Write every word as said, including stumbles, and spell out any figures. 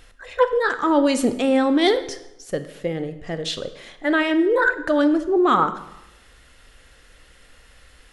"I have not always an ailment," said Fanny pettishly, "and I am not going with mamma."